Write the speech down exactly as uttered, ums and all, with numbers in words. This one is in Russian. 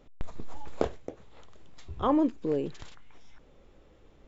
амонг плей